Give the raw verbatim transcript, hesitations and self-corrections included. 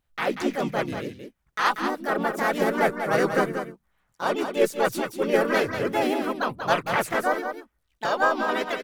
IT कम्पनीले आफ्ना कर्मचारीहरूलाई प्रयोग गर्यो अनि त्यसपछि उनीहरूलाई हृदयहीन रूपमा बर्खास्त गर्यो। तब मलाई त